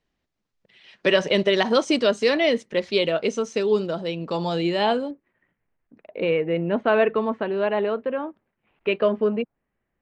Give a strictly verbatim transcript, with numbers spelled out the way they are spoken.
Pero entre las dos situaciones, prefiero esos segundos de incomodidad, eh, de no saber cómo saludar al otro, que confundir